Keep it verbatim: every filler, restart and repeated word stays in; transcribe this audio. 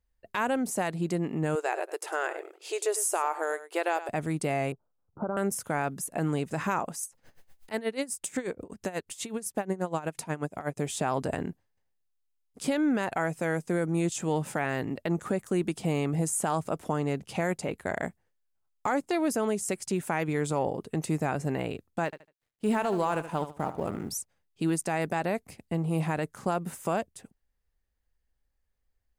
Adam said he didn't know that at the time. He just saw her get up every day, put on scrubs, and leave the house. And it is true that she was spending a lot of time with Arthur Sheldon. Kim met Arthur through a mutual friend and quickly became his self-appointed caretaker. Arthur was only sixty-five years old in two thousand eight, but he had a lot of health problems. He was diabetic and he had a club foot.